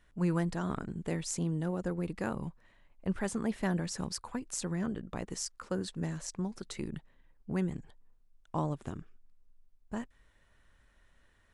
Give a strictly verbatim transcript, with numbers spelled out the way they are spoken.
We went on. There seemed no other way to go, and presently found ourselves quite surrounded by this closed-massed multitude, women, all of them. But